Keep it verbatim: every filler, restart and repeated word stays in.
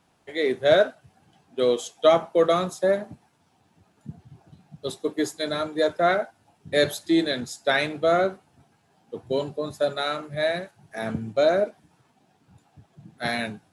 इधर जो stop codons है उसको किसने नाम दिया था? Epstein and Steinberg. तो कौन कौन सा नाम है? Amber and